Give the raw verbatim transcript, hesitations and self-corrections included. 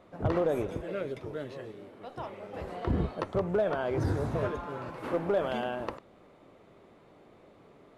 Allora che? E noi che problema c'è? Lo tolgo. Il problema è che... Il problema è...